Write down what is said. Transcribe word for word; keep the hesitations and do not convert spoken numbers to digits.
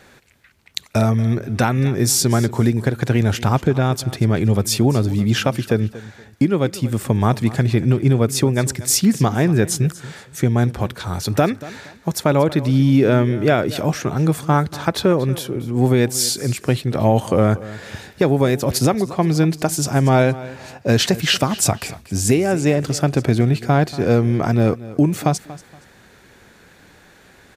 Ähm, dann ist meine Kollegin Katharina Stapel da zum Thema Innovation. Also wie, wie schaffe ich denn innovative Formate? Wie kann ich denn Innovation ganz gezielt mal einsetzen für meinen Podcast? Und dann noch zwei Leute, die ähm, ja ich auch schon angefragt hatte und wo wir jetzt entsprechend auch äh, ja, wo wir jetzt auch zusammengekommen sind. Das ist einmal äh, Steffi Schwarzack. Sehr, sehr interessante Persönlichkeit. Ähm, eine unfassbar